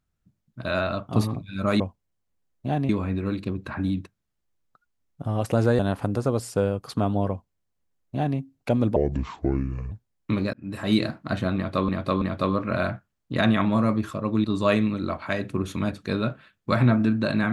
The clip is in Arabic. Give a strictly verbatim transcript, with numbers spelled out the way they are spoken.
آه، قسم اه ري يعني وهيدروليكا بالتحديد. اه اصلا زي انا في هندسة بس آه، قسم عمارة، يعني كمل بقى. بعض شوية. بجد دي حقيقة، عشان يعتبر يعتبر يعتبر آه، يعني عمارة بيخرجوا الديزاين واللوحات والرسومات وكده، واحنا بنبدأ نعمل